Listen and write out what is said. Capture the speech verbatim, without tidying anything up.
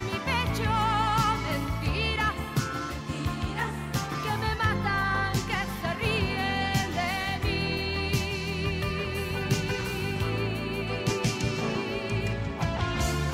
Mi pecho mentiras, mentiras que me matan, que se ríen de mí.